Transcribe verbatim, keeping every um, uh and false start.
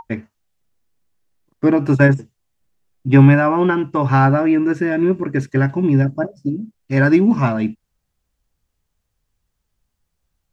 Eh, Pero tú sabes, yo me daba una antojada viendo ese anime porque es que la comida parecía, era dibujada y